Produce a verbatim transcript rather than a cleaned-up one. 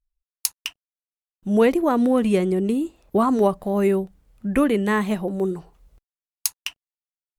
Mweri wa Muoria Nyoni wa mwaka ũyũ ndũrĩ na heho mũno.